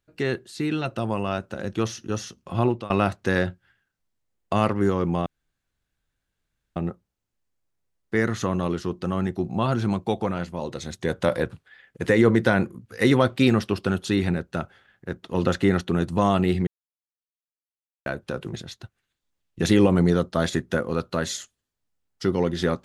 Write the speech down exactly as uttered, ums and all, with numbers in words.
sillä tavalla, että, että jos, jos halutaan lähteä arvioimaan persoonallisuutta noin niin kuin mahdollisimman kokonaisvaltaisesti, että, että, että ei ole mitään, ei ole vaikka kiinnostusta nyt siihen, että, että oltaisiin kiinnostuneet vaan ihmiskäyttäytymisestä. Ja silloin me mitattaisiin sitten, otettaisiin psykologisia